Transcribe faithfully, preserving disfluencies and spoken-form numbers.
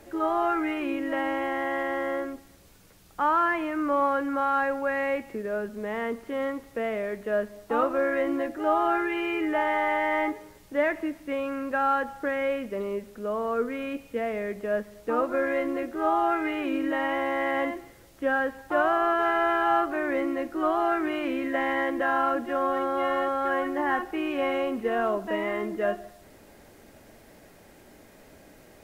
glory land. I am on my way to those mansions fair, just over in the glory land, there to sing God's praise and His glory share, just over in the glory land, just over in the glory land. I'll join the happy angel band, just